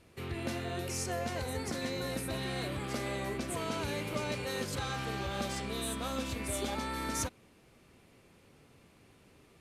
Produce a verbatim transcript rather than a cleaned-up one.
Sentimental, why, why, there's nothing worse than emotions.